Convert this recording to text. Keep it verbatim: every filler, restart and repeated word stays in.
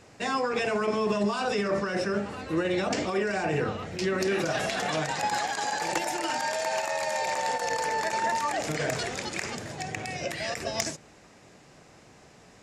Now we're going to remove a lot of the air pressure. You ready to go? Oh, you're out of here. You're, you're the best. All right. Okay.